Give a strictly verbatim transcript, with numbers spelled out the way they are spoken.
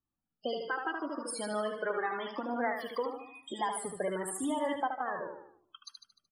El Papa confeccionó el programa iconográfico La Supremacía del Papado.